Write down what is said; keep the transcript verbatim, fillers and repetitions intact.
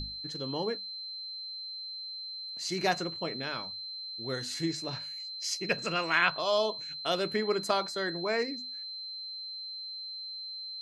into the moment, she got to the point now where she's like, she doesn't allow other people to talk certain ways.